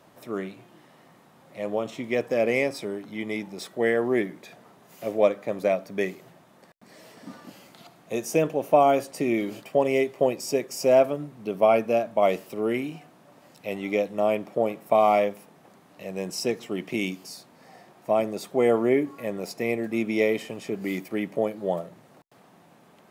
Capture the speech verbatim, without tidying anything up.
three. And once you get that answer, you need the square root of what it comes out to be. It simplifies to twenty-eight point six seven. Divide that by three, and you get nine point five, and then six repeats. Find the square root, and the standard deviation should be three point one.